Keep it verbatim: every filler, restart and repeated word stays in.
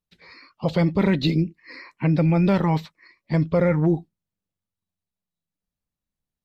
of Emperor Jing and the mother of Emperor Wu.